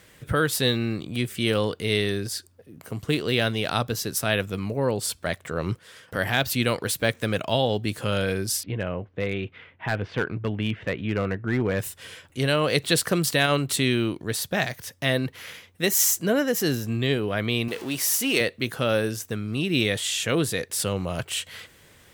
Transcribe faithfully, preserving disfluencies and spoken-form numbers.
the person you feel is completely on the opposite side of the moral spectrum. Perhaps you don't respect them at all because, you know, they have a certain belief that you don't agree with. You know, it just comes down to respect. And this, none of this is new. I mean, we see it because the media shows it so much.